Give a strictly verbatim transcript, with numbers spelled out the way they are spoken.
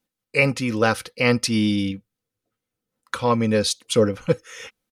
anti-left, anti-communist sort of